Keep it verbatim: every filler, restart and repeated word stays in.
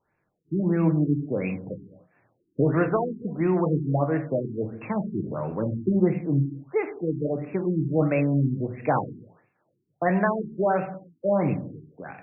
He knew he was going to. His resolve to do what his mother said was tested, though, when Thetis insisted that Achilles remain in disguise, and not just any disguise.